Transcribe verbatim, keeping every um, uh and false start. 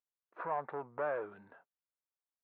frontal bone.